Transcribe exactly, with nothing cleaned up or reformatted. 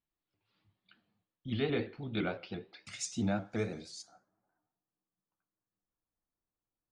Il est l'époux de l'athlète Cristina Pérez.